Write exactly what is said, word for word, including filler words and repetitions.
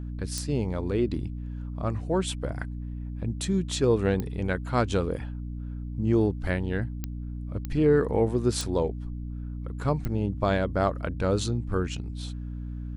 at seeing a lady on horseback and two children in a kajale, mule pannier, appear over the slope, accompanied by about a dozen Persians.